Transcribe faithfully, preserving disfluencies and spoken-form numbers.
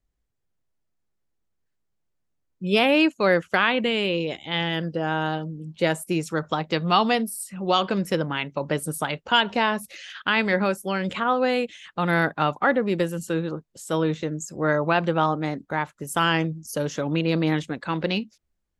Yay for Friday and um, just these reflective moments. Welcome to the Mindful Business Life podcast. I'm your host, Lauren Calloway, owner of R W Business Solutions. We're a web development, graphic design, social media management company.